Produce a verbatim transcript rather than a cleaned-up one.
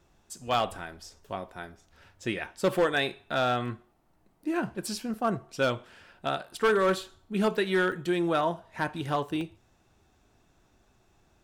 It's wild times. Wild times. So, yeah. So, Fortnite, um, yeah, it's just been fun. So, uh, Story Growers, we hope that you're doing well, happy, healthy.